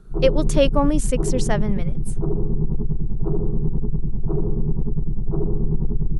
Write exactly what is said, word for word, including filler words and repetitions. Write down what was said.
It will take only six or seven minutes.